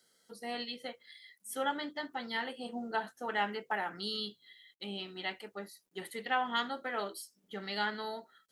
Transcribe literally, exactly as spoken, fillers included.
Entonces él dice, solamente en pañales es un gasto grande para mí. Eh, mira que pues yo estoy trabajando, pero s- yo me gano